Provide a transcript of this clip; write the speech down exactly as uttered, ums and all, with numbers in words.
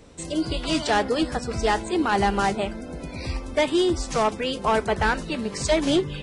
इनके लिए जादुई खसूसियात से माला माल है। दही, स्ट्रॉबेरी और बादाम के मिक्सचर में